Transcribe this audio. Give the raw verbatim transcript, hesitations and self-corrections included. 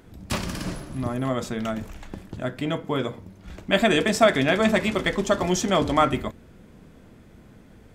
No, ahí no me va a salir nadie. Y aquí no puedo. Mira, gente, yo pensaba que venía algo desde aquí porque he escuchado como un semiautomático.